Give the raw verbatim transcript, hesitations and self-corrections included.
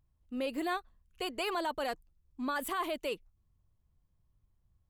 मेघना, ते दे मला परत. माझं आहे ते!